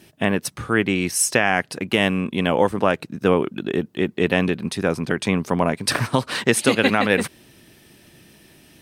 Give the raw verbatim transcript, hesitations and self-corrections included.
and it's pretty stacked. Again, you know, Orphan Black, though it, it, it ended in two thousand thirteen, from what I can tell, is still getting nominated.